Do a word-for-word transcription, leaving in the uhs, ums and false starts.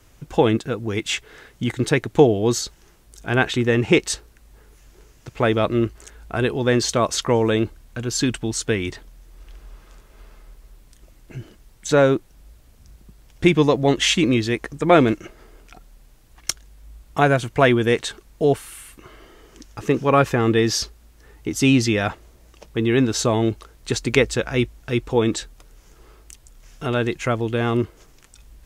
the point at which you can take a pause and actually then hit the play button, and it will then start scrolling at a suitable speed. So people that want sheet music at the moment either have to play with it, or f I think what I found is it's easier when you're in the song just to get to a, a point and let it travel down